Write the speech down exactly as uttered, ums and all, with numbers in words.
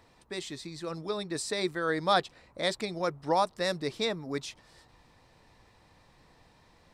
Suspicious. He's unwilling to say very much, asking what brought them to him, which